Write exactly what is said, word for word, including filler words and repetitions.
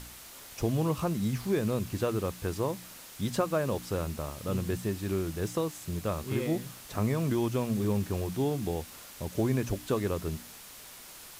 조문을 한 이후에는 기자들 앞에서 이 차 가해는 없어야 한다라는 음. 메시지를 냈었습니다. 그리고 예. 장혜영 류호정 의원 경우도 뭐 고인의 족적이라든지